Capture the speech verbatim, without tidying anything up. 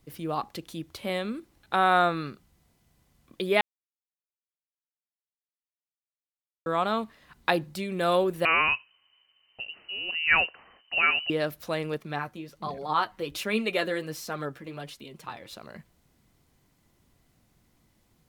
if you opt to keep Tim. Um, yeah. Toronto, I do know that of playing with Matthews a yeah. lot. They trained together in the summer, pretty much the entire summer.